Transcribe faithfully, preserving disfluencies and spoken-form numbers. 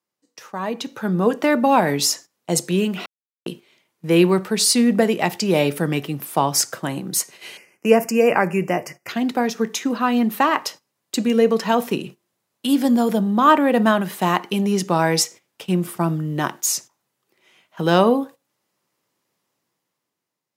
tried to promote their bars as being healthy, they were pursued by the F D A for making false claims. The F D A argued that Kind bars were too high in fat to be labeled healthy, even though the moderate amount of fat in these bars came from nuts. Hello?